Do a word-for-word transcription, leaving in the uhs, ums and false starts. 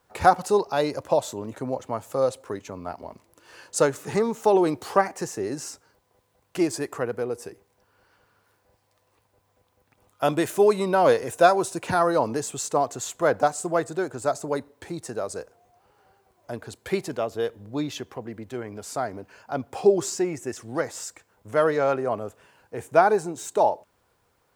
Capital A Apostle, and you can watch my first preach on that one. So him following practices gives it credibility. And before you know it, if that was to carry on, this would start to spread. That's the way to do it, because that's the way Peter does it. And because Peter does it, we should probably be doing the same. And, and Paul sees this risk very early on of, if that isn't stopped,